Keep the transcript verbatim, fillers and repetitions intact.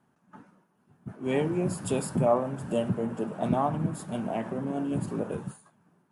Various chess columns then printed anonymous and acrimonious letters.